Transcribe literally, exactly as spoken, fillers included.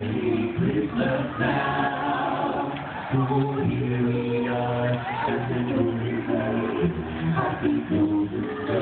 Christmas now, oh here we are, as the children say, happy Christmas.